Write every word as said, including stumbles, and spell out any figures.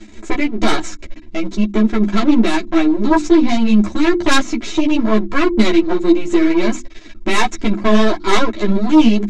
at dusk and keep them from coming back by loosely hanging clear plastic sheeting or bird netting over these areas. Bats can crawl out and leave